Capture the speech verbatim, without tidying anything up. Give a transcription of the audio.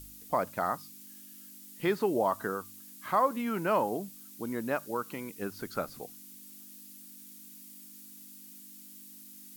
podcast. Hazel Walker, how do you know when your networking is successful?